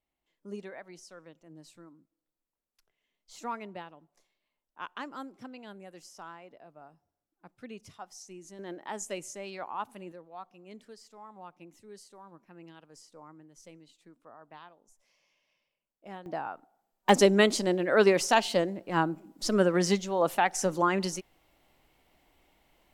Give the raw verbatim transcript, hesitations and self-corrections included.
leader, every servant in this room. Strong in battle. I'm, I'm coming on the other side of a, a pretty tough season, and as they say, you're often either walking into a storm, walking through a storm, or coming out of a storm, and the same is true for our battles. And uh, as I mentioned in an earlier session, um, some of the residual effects of Lyme disease